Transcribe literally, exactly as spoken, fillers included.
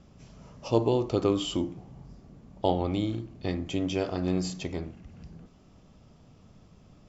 Herbal Turtle Soup Orh Nee and Ginger Onions Chicken